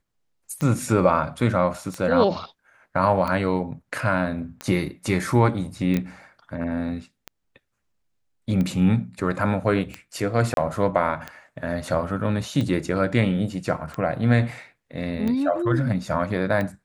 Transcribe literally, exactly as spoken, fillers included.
四次吧，最少有四次。然后，哇，然后我还有看解解说以及嗯影评，就是他们会结合小说把嗯小说中的细节结合电影一起讲出来。因为嗯小说是嗯，很详细的，但